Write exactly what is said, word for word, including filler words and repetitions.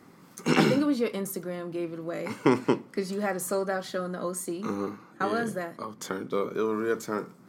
I think it was your Instagram gave it away because you had a sold out show in the O C. Mm-hmm. How yeah. was that? Oh, turned up. It was real turn.